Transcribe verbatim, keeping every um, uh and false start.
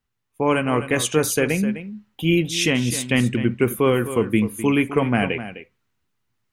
For an orchestra setting, keyed shengs tend to be preferred for being fully chromatic.